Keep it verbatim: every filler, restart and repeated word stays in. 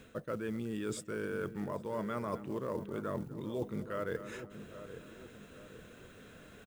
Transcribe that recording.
Academie este a doua mea natură, al doilea loc în care